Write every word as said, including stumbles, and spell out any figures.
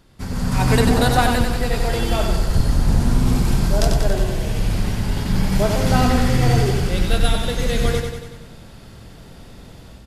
आकडे पुन्हा चालले तिथे रेकॉर्डिंग चालू परत करायचं बटन दाबलं की एकदा दाबलं की रेकॉर्डिंग